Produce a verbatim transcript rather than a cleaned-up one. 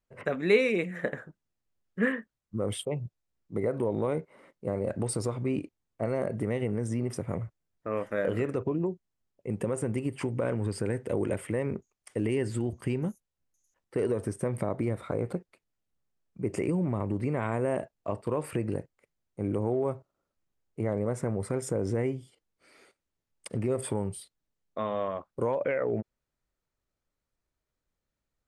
طب ليه؟ بقى مش فاهم بجد والله. يعني بص يا صاحبي، انا دماغ الناس دي نفسي افهمها. اه فعلا. غير ده كله، انت مثلا تيجي تشوف بقى المسلسلات او الافلام اللي هي ذو قيمه تقدر تستنفع بيها في حياتك، بتلاقيهم معدودين على اطراف رجلك. اللي هو يعني مثلا مسلسل زي جيم اوف ثرونز، اه. رائع